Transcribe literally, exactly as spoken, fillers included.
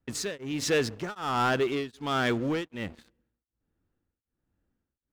He says, God is my witness.